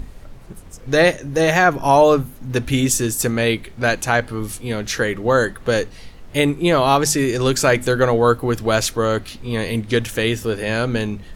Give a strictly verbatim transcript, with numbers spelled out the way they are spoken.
they they have all of the pieces to make that type of, you know, trade work. But and you know, obviously it looks like they're going to work with Westbrook, you know, in good faith with him, and